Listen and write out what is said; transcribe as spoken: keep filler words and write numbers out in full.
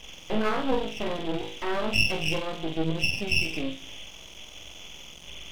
and I have a family and absorb the domesticity.